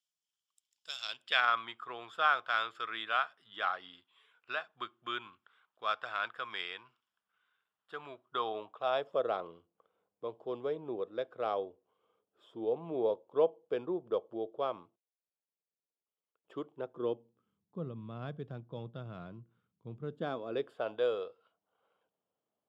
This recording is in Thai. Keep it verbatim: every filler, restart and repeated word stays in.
ทหารจามมีโครงสร้างทางสรีระใหญ่และบึกบึนกว่าทหารเขมรจมูกโด่งคล้ายฝรั่งบางคนไว้หนวดและเคราสวมหมวกรบเป็นรูปดอกบัวคว่ำชุดนักรบก็ละไม้ไปทางกองทหารของพระเจ้าอเล็กซานเดอร์